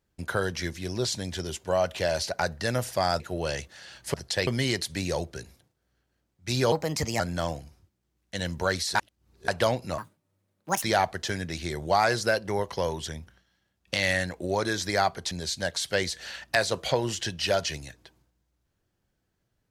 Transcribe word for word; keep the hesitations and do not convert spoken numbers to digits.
encourage you, if you're listening to this broadcast, identify a way. For the take. For me, it's be open. Be open to the unknown and embrace it. I don't know. What's the opportunity here? Why is that door closing? And what is the opportunity in this next space, as opposed to judging it?